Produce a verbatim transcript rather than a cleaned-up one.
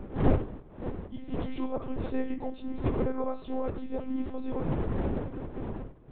Il vit toujours à Bruxelles et continue ses collaborations à divers livres et revues.